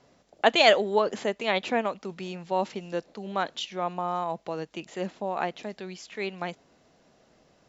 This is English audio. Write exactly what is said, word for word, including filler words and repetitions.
I think at work setting I try not to be involved in the too much drama or politics therefore I try to restrain my